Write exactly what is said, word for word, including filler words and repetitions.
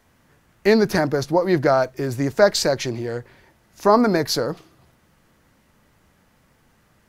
in the Tempest, what we've got is the effects section here from the mixer.